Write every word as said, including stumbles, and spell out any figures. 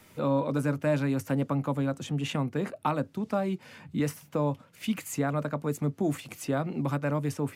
o, o dezerterze i o scenie punkowej lat osiemdziesiątych, ale tutaj jest to fikcja, no taka powiedzmy półfikcja. Bohaterowie są